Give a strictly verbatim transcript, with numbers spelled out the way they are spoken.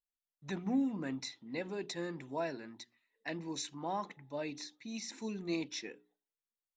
The movement never turned violent and was marked by its peaceful nature.